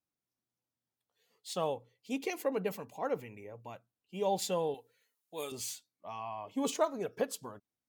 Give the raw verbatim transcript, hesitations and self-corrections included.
So he came from a different part of India, but he also was uh, he was traveling to Pittsburgh